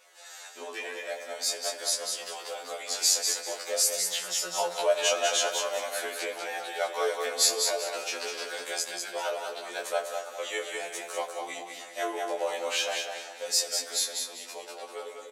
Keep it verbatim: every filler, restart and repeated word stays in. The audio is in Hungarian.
Jó délután, nagyon szépen köszönöm, hogy itt voltanak a Víz Visszatér Podcast aktuális adásában, aminek fő témáját, hogy a Kajakenuszországban a csütörtökön kezdődő válogató, illetve a jövő heti krakói Európa-bajnokság. Nagyon szépen köszönjük, hogy itt voltatok velünk.